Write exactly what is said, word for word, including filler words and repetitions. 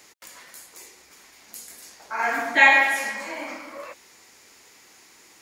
And that's